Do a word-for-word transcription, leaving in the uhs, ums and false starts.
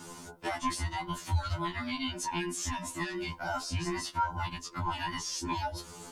Patrick's been before the winter meetings, and since then the off-season has felt like it's going on a snail's